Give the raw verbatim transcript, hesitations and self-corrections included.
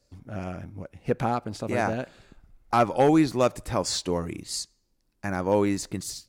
uh, what hip hop and stuff yeah. like that? I've always loved to tell stories, and I've always cons-